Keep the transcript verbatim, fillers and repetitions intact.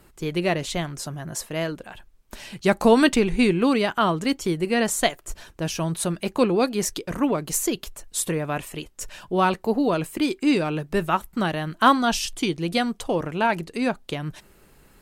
tidigare känd som hennes föräldrar. Jag kommer till hyllor jag aldrig tidigare sett, där sånt som ekologisk rågsikt strövar fritt och alkoholfri öl bevattnar en annars tydligen torrlagd öken.